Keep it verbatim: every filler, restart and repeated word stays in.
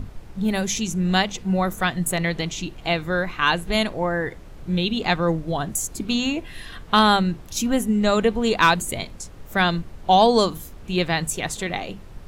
you know, she's much more front and center than she ever has been or maybe ever wants to be. Um, she was notably absent from all of the events yesterday.